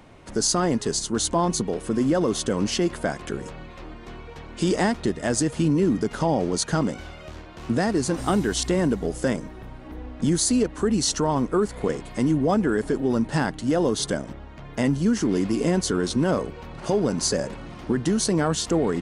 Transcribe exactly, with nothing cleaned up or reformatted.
the scientists responsible for the Yellowstone Shake Factory. He acted as if he knew the call was coming. That is an understandable thing. You see a pretty strong earthquake and you wonder if it will impact Yellowstone. And usually the answer is no, Poland said, reducing our story